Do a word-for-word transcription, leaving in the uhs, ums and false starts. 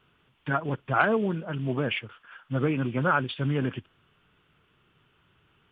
والتعاون المباشر ما بين الجماعة الإسلامية التي